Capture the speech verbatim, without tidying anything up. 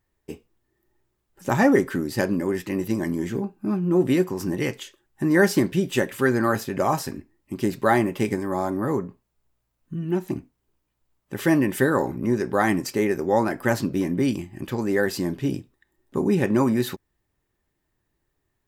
But the highway crews hadn't noticed anything unusual. Well, no vehicles in the ditch. And the R C M P checked further north to Dawson, in case Brian had taken the wrong road. Nothing. The friend in Faro knew that Brian had stayed at the Walnut Crescent B and B and told the R C M P, but we had no useful